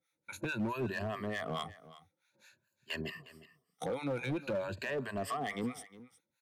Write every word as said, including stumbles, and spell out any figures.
en fed måde, det her med at jamen, jamen, prøve noget nyt og skabe en erfaring inden